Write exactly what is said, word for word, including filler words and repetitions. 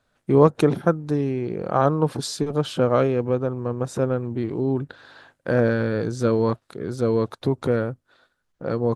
يوكل حد عنه في الصيغة الشرعية، بدل ما مثلا بيقول آه زوج زوجتك، آه